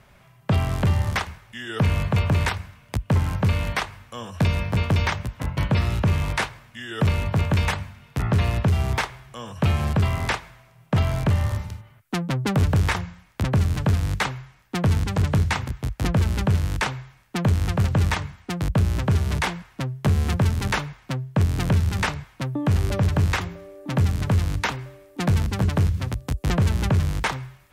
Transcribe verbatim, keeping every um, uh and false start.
Yeah. Uh. Yeah. Uh.